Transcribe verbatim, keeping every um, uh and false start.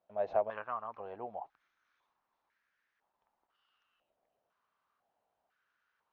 De Samueros no, ¿no? Porque el humo.